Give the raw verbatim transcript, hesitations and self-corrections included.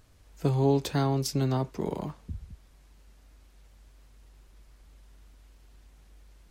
The whole town's in an uproar.